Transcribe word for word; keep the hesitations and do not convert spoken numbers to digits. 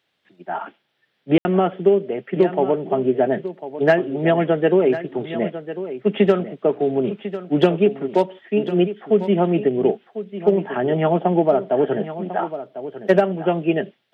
미얀마 수도 네피도 미얀마 법원 관계자는 법원 이날 익명을 전제로 에이피통신에 수치 전 국가고문이 무전기 불법 수입 및 소지 혐의 등으로 총 사 년형을 선고받았다고 전했습니다. 해당 무전기는